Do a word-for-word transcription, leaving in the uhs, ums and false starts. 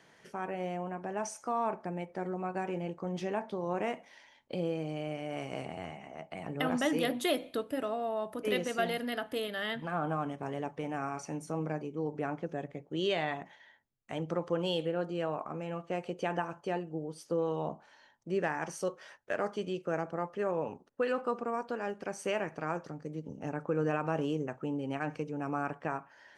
fare una bella scorta, metterlo magari nel congelatore e, e È allora un bel sì, viaggetto, però sì, potrebbe sì. valerne la pena, eh. No, no, ne vale la pena senza ombra di dubbio, anche perché qui è, è improponibile, oddio, a meno che, che ti adatti al gusto diverso, però ti dico, era proprio quello che ho provato l'altra sera, e tra l'altro anche di- era quello della Barilla, quindi neanche di una marca